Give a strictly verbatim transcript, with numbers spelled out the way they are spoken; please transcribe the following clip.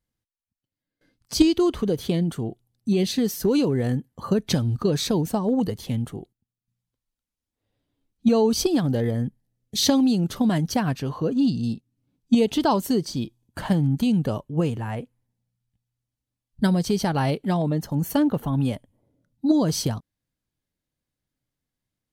基督徒的天主也是所有人和整个受造物的天主。有信仰的人，生命充满价值和意义，也知道自己肯定的未来。那么接下来，让我们从三个方面默想